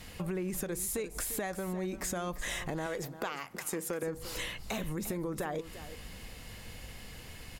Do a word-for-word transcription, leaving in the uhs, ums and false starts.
lovely sort of six, seven weeks off, and now it's back to sort of every single day.